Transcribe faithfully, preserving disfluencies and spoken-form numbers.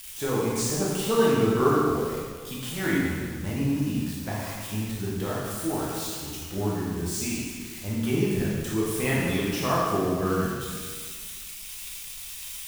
So instead of killing the bird boy, he carried him many leagues back into the dark forest which bordered the sea, and gave him to a family of charcoal burners.